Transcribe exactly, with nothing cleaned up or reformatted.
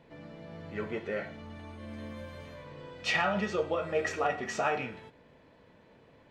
You'll get there. Challenges are what makes life exciting.